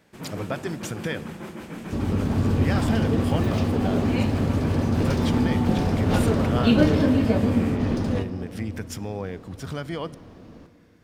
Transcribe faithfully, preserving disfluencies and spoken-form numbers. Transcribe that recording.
אבל באתם מפסנתר. זה היה אחרת, נכון? בעבודה. קצת שונה. מביא את עצמו, הוא צריך להביא עוד